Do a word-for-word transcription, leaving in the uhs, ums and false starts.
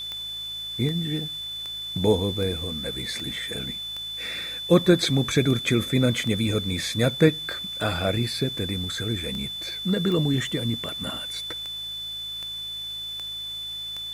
Jenže bohové ho nevyslyšeli. Otec mu předurčil finančně výhodný sňatek a Harry se tedy musel ženit. Nebylo mu ještě ani patnáct.